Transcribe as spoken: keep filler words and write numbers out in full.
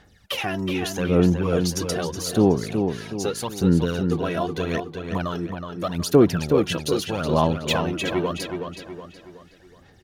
can use their own words to tell the story. So that's often the, the way I'll do it when I'm when I'm running storytelling workshops as well. I'll challenge everyone to